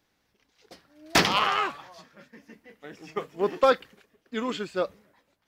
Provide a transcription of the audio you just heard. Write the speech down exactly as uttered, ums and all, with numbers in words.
Вот так и рушился